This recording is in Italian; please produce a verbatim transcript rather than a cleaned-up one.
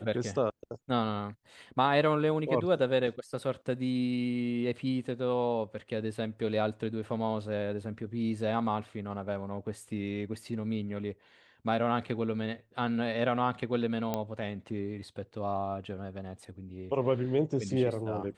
Perché? Sta... No, no, no. Ma erano le uniche Forte. due ad avere questa sorta di epiteto, perché ad esempio le altre due famose, ad esempio Pisa e Amalfi, non avevano questi, questi nomignoli, ma erano anche, quello me- han- erano anche quelle meno potenti rispetto a Genova e Venezia, quindi, Probabilmente quindi sì, ci erano sta. le